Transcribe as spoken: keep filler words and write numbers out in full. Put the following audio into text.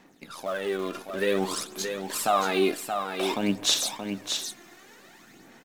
chwaraewr, fuwch, thai, thai, pwynt, pwynt.